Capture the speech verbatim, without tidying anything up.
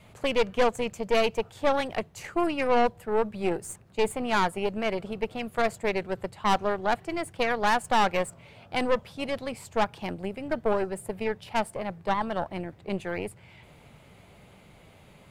pleaded guilty today to killing a two-year-old through abuse. Jason Yazzie admitted he became frustrated with the toddler left in his care last August and repeatedly struck him, leaving the boy with severe chest and abdominal injuries.